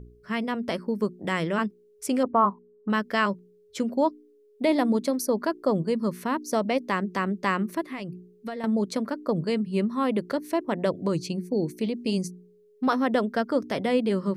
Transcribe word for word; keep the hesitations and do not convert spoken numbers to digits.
hai năm tại khu vực Đài Loan, Singapore, Macau, Trung Quốc. Đây là một trong số các cổng game hợp pháp do Bet tám tám tám phát hành và là một trong các cổng game hiếm hoi được cấp phép hoạt động bởi chính phủ Philippines. Mọi hoạt động cá cược tại đây đều hợp